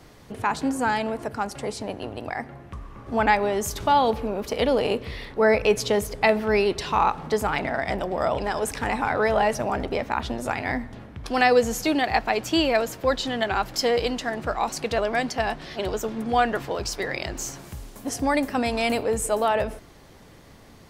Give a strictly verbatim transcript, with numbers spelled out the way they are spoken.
Fashion design with a concentration in evening wear. When I was twelve, we moved to Italy, where it's just every top designer in the world. And that was kind of how I realized I wanted to be a fashion designer. When I was a student at F I T, I was fortunate enough to intern for Oscar de la Renta, and it was a wonderful experience. This morning coming in, it was a lot of